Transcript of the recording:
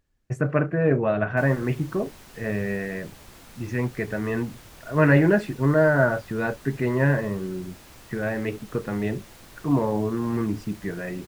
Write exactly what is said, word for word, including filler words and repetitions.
Esta parte de Guadalajara en México, eh, dicen que también, bueno, hay una, ciu- una ciudad pequeña en Ciudad de México también, es como un municipio de ahí,